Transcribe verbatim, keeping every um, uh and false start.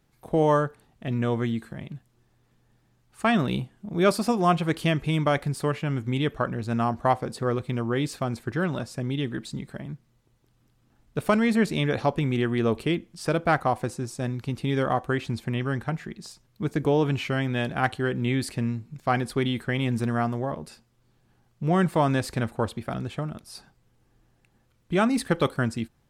Core, and Nova Ukraine. Finally, we also saw the launch of a campaign by a consortium of media partners and nonprofits who are looking to raise funds for journalists and media groups in Ukraine. The fundraiser is aimed at helping media relocate, set up back offices, and continue their operations for neighboring countries, with the goal of ensuring that accurate news can find its way to Ukrainians and around the world. More info on this can of course be found in the show notes. Beyond these cryptocurrency,